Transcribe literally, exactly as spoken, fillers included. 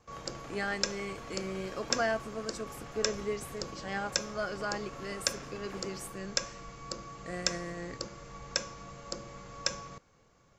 Yani e, okul hayatında da çok sık görebilirsin, iş hayatında özellikle sık görebilirsin. E,